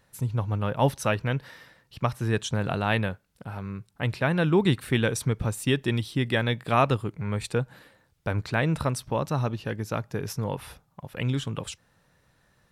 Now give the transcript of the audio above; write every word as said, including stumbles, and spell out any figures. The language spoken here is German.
jetzt nicht nochmal neu aufzeichnen. Ich mache das jetzt schnell alleine. Ähm, ein kleiner Logikfehler ist mir passiert, den ich hier gerne gerade rücken möchte. Beim kleinen Transporter habe ich ja gesagt, der ist nur auf, auf Englisch und auf Spanisch.